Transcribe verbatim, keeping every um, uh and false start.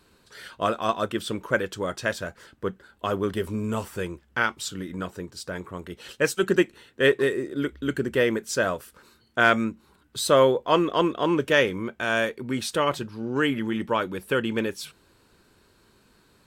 I'll, I'll give some credit to Arteta, but I will give nothing, absolutely nothing to Stan Kroenke. Let's look at the uh, look, look at the game itself. Um, so on, on, on the game, uh, we started really, really bright with thirty minutes